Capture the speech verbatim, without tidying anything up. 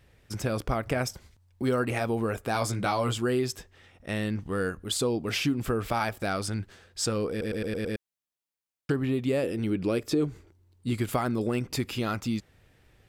Tales podcast. We already have over a thousand dollars raised, and we're we're so we're shooting for five thousand. So if, if, if you contributed yet and you would like to, you could find the link to Chianti's